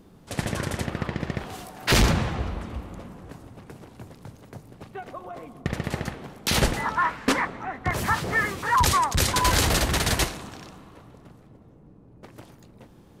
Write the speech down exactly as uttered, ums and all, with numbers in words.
Step away! They're capturing Bravo!